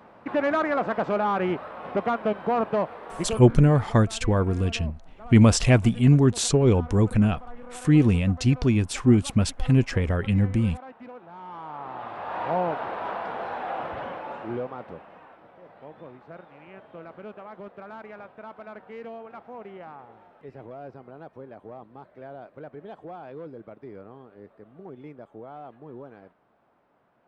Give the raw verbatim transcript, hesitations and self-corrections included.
To open our hearts to our religion, we must have the inward soil broken up. Freely and deeply its roots must penetrate our inner being. Esa jugada de Zambrana fue la jugada más clara, fue la primera jugada de gol del partido, ¿no? Este, muy linda jugada, muy buena.